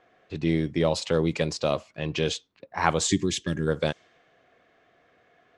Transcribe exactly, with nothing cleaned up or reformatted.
to do the All-Star Weekend stuff and just have a super spreader event.